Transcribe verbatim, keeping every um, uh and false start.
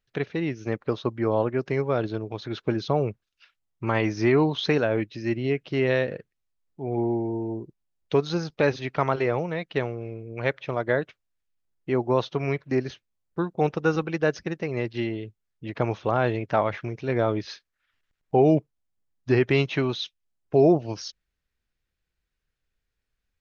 preferidos, né? Porque eu sou biólogo e eu tenho vários, eu não consigo escolher só um. Mas eu, sei lá, eu dizeria que é o todas as espécies de camaleão, né? Que é um, um réptil, um lagarto. Eu gosto muito deles por conta das habilidades que ele tem, né? De, de camuflagem e tal. Acho muito legal isso. Ou, de repente, os polvos.